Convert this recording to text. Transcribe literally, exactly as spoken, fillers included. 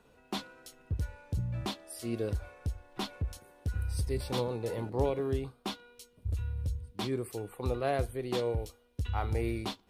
See the stitching on the embroidery. Beautiful. From the last video I made